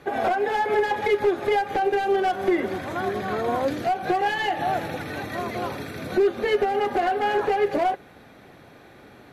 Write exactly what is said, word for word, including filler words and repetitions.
पंद्रह मिनट की कुश्ती है, पंद्रह मिनट की। और थोड़े कुश्ती दोनों पहलवान को ही छोड़